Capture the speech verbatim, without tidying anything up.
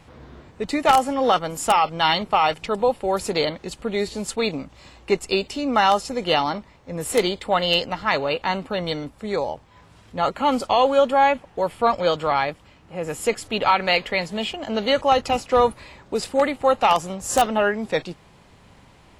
The two thousand eleven Saab nine five Turbo four sedan is produced in Sweden, gets eighteen miles to the gallon in the city, twenty-eight in the highway, and premium fuel. Now it comes all-wheel drive or front-wheel drive. It has a six-speed automatic transmission, and the vehicle I test drove was forty-four thousand seven hundred fifty